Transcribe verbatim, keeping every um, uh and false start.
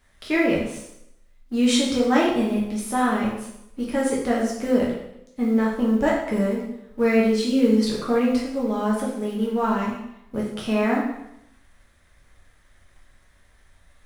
Curious. You should delight in it besides, because it does good, and nothing but good, where it is used according to the laws of Lady Why, with care,